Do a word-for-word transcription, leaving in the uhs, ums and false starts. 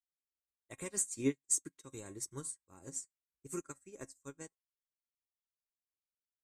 Erklärtes Ziel des Piktorialismus war es, die Fotografie als Vollwert